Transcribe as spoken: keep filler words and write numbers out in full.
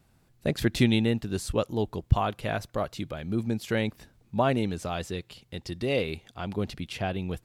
Thanks for tuning in to the Sweat Local podcast brought to you by Movement Strength. My name is Isaac, and today I'm going to be chatting with